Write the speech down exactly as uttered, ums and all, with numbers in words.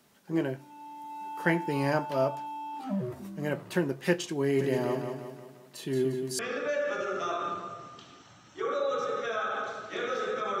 I'm going to crank the amp up. I'm going to turn the pitched way down to...